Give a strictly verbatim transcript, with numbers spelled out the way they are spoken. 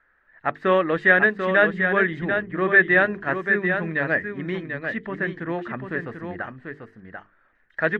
앞서 러시아는 지난 유월 이후 유럽에 대한 가스 운송량을 이미 육십 퍼센트로 감소했었습니다.